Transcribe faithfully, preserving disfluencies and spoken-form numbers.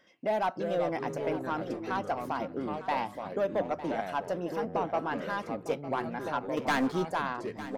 ได้รับอีเมลเนี่ยอาจจะเป็นความผิดพลาดจากฝ่ายอื่นแต่โดยปกติครับจะมีขั้นตอนประมาณ ห้าถึงเจ็ด วันนะครับในการที่จะ